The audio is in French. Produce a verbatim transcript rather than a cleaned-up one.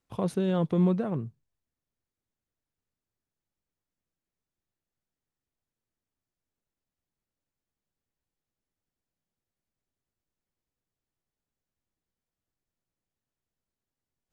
Français un peu moderne.